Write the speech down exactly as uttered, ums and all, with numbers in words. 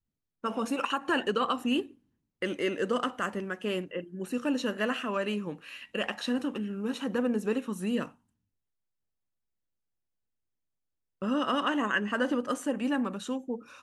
تفاصيله حتى الإضاءة فيه، ال- الإضاءة بتاعت المكان، الموسيقى اللي شغالة حواليهم، رياكشناتهم. المشهد ده بالنسبة لي فظيع. اه اه اه، لا انا لحد دلوقتي بتأثر بيه لما بشوفه.